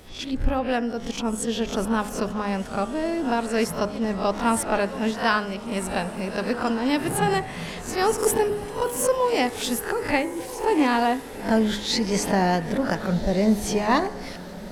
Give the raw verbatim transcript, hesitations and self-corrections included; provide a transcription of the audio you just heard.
Czyli problem dotyczący rzeczoznawców majątkowych, bardzo istotny, bo transparentność danych niezbędnych do wykonania wyceny. W związku z tym podsumuję wszystko, okej, okay, wspaniale. To już trzydziesta druga konferencja.